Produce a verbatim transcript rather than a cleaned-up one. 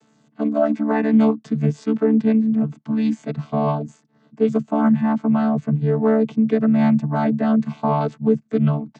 I'm going to write a note to the superintendent of police at Hawes. There's a farm half a mile from here where I can get a man to ride down to Hawes with the note.